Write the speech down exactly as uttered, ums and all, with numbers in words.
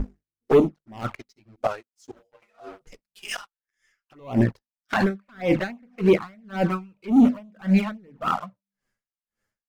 und Marketing bei Zoria Petcare. Hallo Annette. Hallo Kai, danke für die Einladung in und an die Handelbar.